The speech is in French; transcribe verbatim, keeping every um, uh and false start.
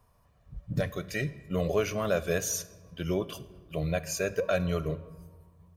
D'un côté, l'on rejoint la Vesse, de l'autre, l'on accède à Niolon.